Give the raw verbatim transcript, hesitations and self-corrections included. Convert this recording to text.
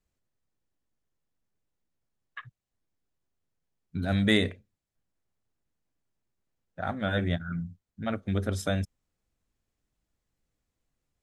الامبير. يا عم عيب يا عم، ما انا كمبيوتر ساينس.